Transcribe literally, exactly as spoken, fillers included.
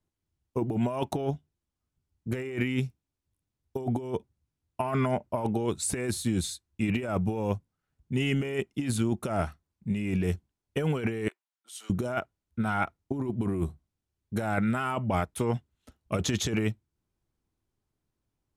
okpomọkụ ga-eri ogo ọnụ ọgụ Celsius iri abụọ n'ime izu ụka niile. Enwere zuga na urukpuru ga na-agbatụ ọchịchịrị